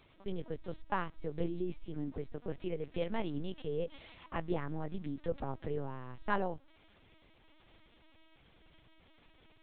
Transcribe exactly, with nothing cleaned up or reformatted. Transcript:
quindi questo spazio bellissimo in questo cortile del Piermarini che abbiamo adibito proprio a salotto.